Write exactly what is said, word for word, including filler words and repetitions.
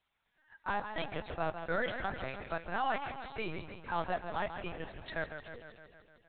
I think it's uh, very something, but now I can see how that might be misinterpreted.